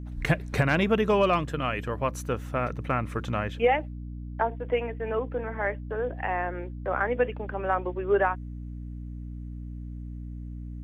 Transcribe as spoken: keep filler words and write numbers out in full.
Can, can anybody go along tonight, or what's the uh, the plan for tonight? Yes, that's the thing. It's an open rehearsal, um, so anybody can come along, but we would ask